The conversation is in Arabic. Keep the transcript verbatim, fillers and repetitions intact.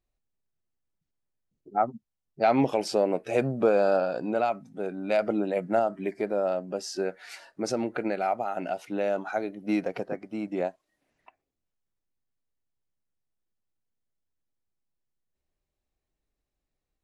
يا عم يا عم خلصانة تحب آه، نلعب اللعبة اللي لعبناها قبل كده بس آه، مثلا ممكن نلعبها عن أفلام حاجة جديدة كتجديد يعني.